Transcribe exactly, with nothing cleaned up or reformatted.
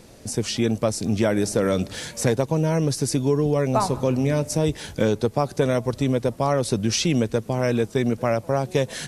Se fshien pas ngjarjes së rënd. Sa i takon armës të siguruar nga Sokol Mjacaj, të paktën raportimet e para ose dyshimet e para, le të themi paraprake,